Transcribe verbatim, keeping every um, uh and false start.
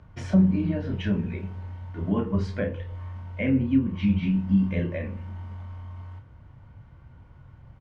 In some areas of Germany, the word was spelled M U G G E L N.